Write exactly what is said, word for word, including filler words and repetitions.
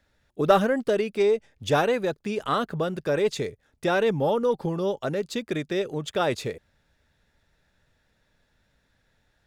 ઉદાહરણ તરીકે, જ્યારે વ્યક્તિ આંખ બંધ કરે છે, ત્યારે મોંનો ખૂણો અનૈચ્છિક રીતે ઊંચકાય છે.